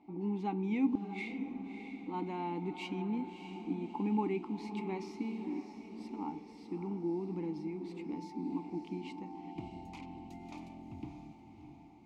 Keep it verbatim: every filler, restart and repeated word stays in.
alguns amigos lá da, do time e comemorei como se tivesse, sei lá, sido um gol do Brasil, se tivesse uma conquista.